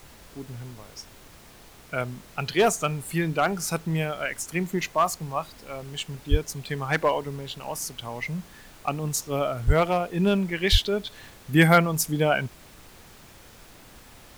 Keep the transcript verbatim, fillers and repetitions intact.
Guten Hinweis. Ähm, Andreas, dann vielen Dank. Es hat mir äh, extrem viel Spaß gemacht, äh, mich mit dir zum Thema Hyperautomation auszutauschen. An unsere äh, HörerInnen gerichtet. Wir hören uns wieder in